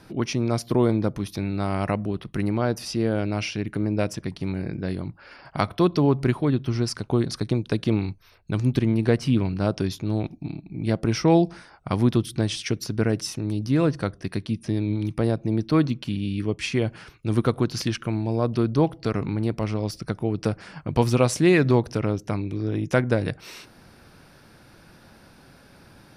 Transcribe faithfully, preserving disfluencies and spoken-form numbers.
очень настроен, допустим, на работу, принимает все наши рекомендации, какие мы даем. А кто-то вот приходит уже с, какой, с каким-то таким внутренним негативом, да, то есть, ну, я пришел, а вы тут, значит, что-то собираетесь мне делать, как-то какие-то непонятные методики, и вообще, ну, вы какой-то слишком молодой доктор, мне, пожалуйста, какого-то повзрослее доктора, там, и так далее.